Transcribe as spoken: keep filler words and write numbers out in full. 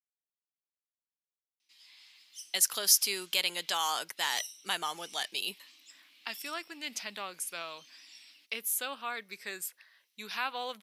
As close to getting a dog that my mom would let me. I feel like with Nintendogs, though, it's so hard because you have all of